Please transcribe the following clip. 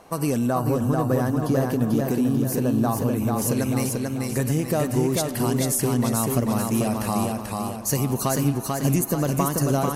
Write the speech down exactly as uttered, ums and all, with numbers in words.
रज़ियल्लाहु अन्हु ने बयान किया कि नबी करीम सल्लल्लाहु अलैहि वसल्लम ने गधे का गोश्त खाने से मना फरमा दिया था। सही बुखारी हदीस नंबर पाँच हजार